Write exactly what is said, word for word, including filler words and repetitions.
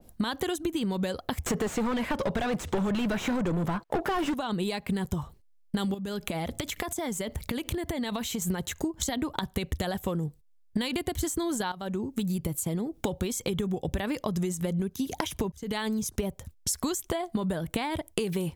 Máte rozbitý mobil a chcete si ho nechat opravit z pohodlí vašeho domova? Ukážu vám, jak na to. Na mobilcare tečka cé zet kliknete na vaši značku, řadu a typ telefonu. Najdete přesnou závadu, vidíte cenu, popis i dobu opravy od vyzvednutí až po předání zpět. Zkuste mobilcare i vy.